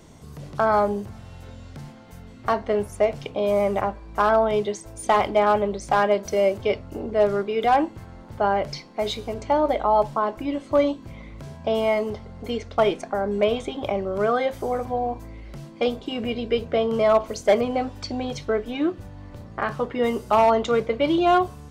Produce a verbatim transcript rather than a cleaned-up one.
Um, I've been sick, and I finally just sat down and decided to get the review done. But as you can tell, they all applied beautifully, and these plates are amazing and really affordable. Thank you, Beauty Big Bang Nail, for sending them to me to review. I hope you all enjoyed the video.